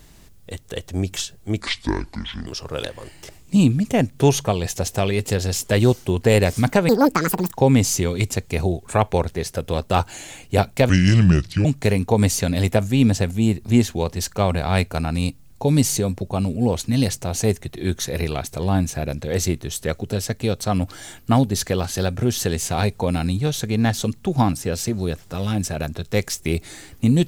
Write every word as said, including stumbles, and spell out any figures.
että, että miksi, miksi tämä kysymys on relevantti. Niin, miten tuskallista sitä oli itse asiassa sitä juttua tehdä? Että mä kävin komissio itsekehu raportista tuota, ja kävin Junckerin komission, eli tämän viimeisen vi- viisivuotiskauden aikana, niin komissio on pukannut ulos neljäsataaseitsemänkymmentäyksi erilaista lainsäädäntöesitystä, ja kuten säkin oot saanut nautiskella siellä Brysselissä aikoinaan, niin jossakin näissä on tuhansia sivuja tätä lainsäädäntötekstiä, niin nyt